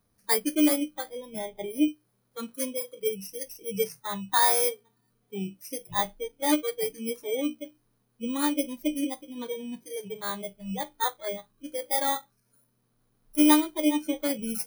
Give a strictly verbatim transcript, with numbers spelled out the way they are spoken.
Particularly for elementary, from kinder to grade six, ages from five to six at twelve or thirteen years old, yung mga ganyan, sabihin natin na marunong na sila gumamit ng laptop o yung computer, pero kailangan pa rin ang supervision